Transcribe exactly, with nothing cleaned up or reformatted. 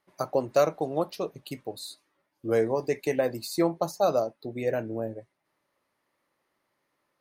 a contar con ocho equipos, luego de que la edición pasada tuviera nueve.